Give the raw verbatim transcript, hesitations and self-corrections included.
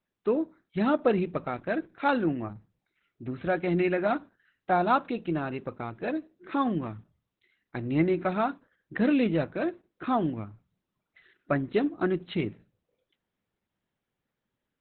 तो यहाँ पर ही पकाकर खा लूँगा। दूसरा कहने लगा, तालाब के किनारे पकाकर खाऊंगा। अन्य ने कहा, घर ले जाकर खाऊंगा। पंचम अनुच्छेद।